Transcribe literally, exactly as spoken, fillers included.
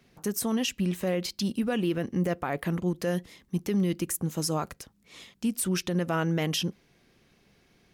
Wartezone Spielfeld die Überlebenden der Balkanroute mit dem Nötigsten versorgt. Die Zustände waren Menschen